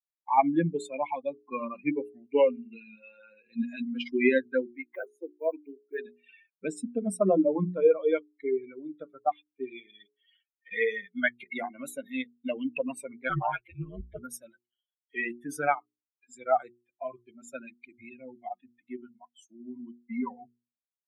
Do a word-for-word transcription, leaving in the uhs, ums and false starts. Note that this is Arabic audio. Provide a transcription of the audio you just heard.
عاملين بصراحة ضجة رهيبة في موضوع المشويات ده، وبيكسب برضه وكده. بس انت مثلا لو انت ايه رأيك لو انت فتحت إيه مك... يعني مثلا ايه لو انت مثلا جاي معاك ان انت مثلا إيه تزرع زراعة ارض مثلا كبيرة، وبعدين تجيب المحصول وتبيعه،